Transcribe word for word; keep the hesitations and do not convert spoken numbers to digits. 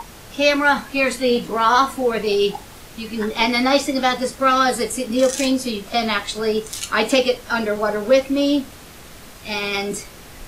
camera. Here's the bra for the, you can, and the nice thing about this bra is it's neoprene, so you can actually, I take it underwater with me, and